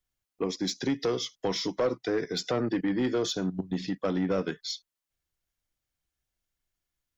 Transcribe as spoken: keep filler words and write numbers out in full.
Los distritos, por su parte, están divididos en municipalidades.